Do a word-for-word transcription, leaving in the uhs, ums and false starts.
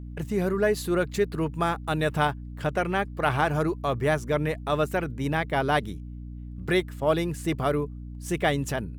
विद्यार्थीहरूलाई सुरक्षित रूपमा अन्यथा खतरनाक प्रहारहरू अभ्यास गर्ने अवसर दिनाका लागि ब्रेक फलिङ सिपहरू सिकाइन्छन्।